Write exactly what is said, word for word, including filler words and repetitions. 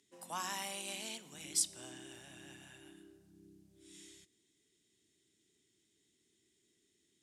Quiet whisper.